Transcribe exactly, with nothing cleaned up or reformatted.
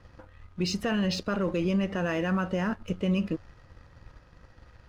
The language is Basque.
Bizitzaren esparru gehienetara eramatea etenik